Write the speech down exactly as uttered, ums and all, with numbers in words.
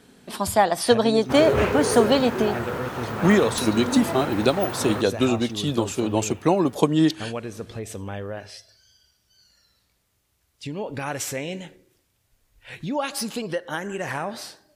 Français à la sobriété, on peut sauver l'été. Oui, alors c'est l'objectif, hein, évidemment. C'est, il y a deux objectifs dans ce, dans ce plan. Le premier... Do you know what God is saying? You actually think that I need a house?